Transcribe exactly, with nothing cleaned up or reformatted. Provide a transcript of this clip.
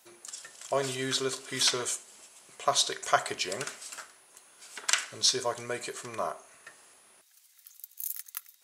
I'm going to use a little piece of plastic packaging and see if I can make it from that.